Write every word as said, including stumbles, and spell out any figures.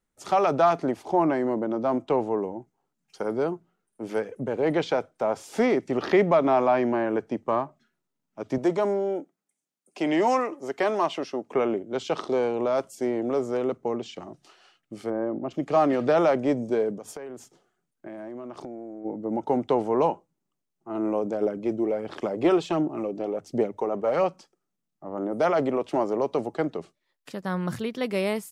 צריכה לדעת לבחון האם הבן אדם טוב או לא, בסדר? וברגע שאת תעשי, תלכי בנעליים האלה טיפה, את תדעי גם, כי ניהול זה כן משהו שהוא כללי, לשחרר, להעצים, לזה, לפה, לשם, ומה שנקרא, אני יודע להגיד בסיילס, האם אנחנו במקום טוב או לא, אני לא יודע להגיד אולי איך להגיע לשם, אני לא יודע להצביע על כל הבעיות, אבל אני יודע להגיד לו, תשמע, זה לא טוב או כן טוב. כשאתה מחליט לגייס